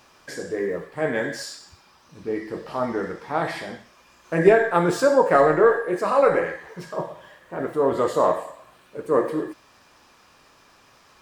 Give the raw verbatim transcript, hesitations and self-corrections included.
a day of penance, a day to ponder the Passion, and yet on the civil calendar, it's a holiday. So it kind of throws us off. It throws through.